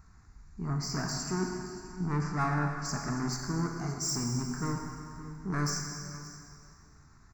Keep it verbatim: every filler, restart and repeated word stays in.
Yonsia Street, Mayflower Secondary School and Saint Nicholas